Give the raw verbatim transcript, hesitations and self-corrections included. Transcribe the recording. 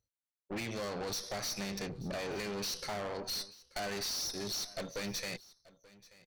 Weaver was fascinated by Lewis Carroll's Clarice's adventure